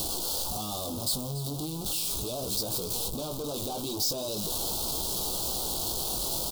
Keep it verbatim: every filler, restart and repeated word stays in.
Um, That's what I need to do. Yeah, exactly. Now, but like that being said,